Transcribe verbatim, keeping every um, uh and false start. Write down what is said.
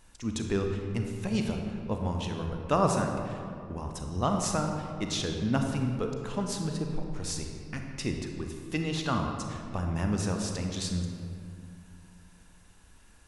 drew to bill in favour of Montgeron and Darzac, while to Lanza it showed nothing but consummate hypocrisy acted with finished art by Mademoiselle Stangerson